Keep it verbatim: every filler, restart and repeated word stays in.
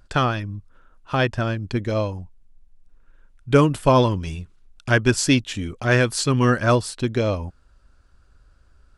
Time, high time to go. Don't follow me, I beseech you, I have somewhere else to go.